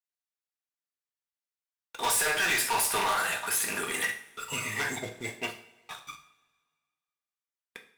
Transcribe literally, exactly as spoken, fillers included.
Ho sempre risposto male a questo indovinello.